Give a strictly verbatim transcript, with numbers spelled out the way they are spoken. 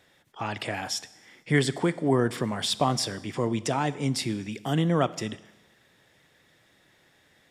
podcast. Here's a quick word from our sponsor before we dive into the uninterrupted